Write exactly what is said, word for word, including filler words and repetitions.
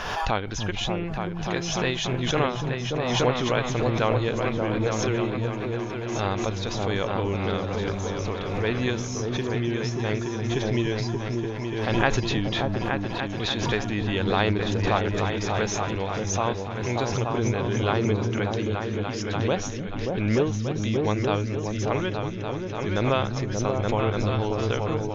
target description, target gas station. You're gonna, you want to write something down here, it's not really necessary, uh, but it's just for your own uh, sort of radius, fifty meters, length, fifty meters, and attitude, which is basically the alignment of the target, like west, north, and south. I'm just gonna put in that the alignment is directly east to west. In mils would be one thousand six hundred. Remember, six thousand four hundred on the whole circle.